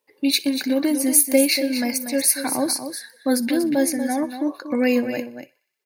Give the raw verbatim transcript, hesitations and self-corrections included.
which included the station master's house, was built by the Norfolk Railway.